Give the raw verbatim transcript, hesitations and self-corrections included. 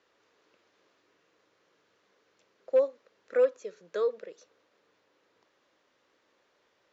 call против добрый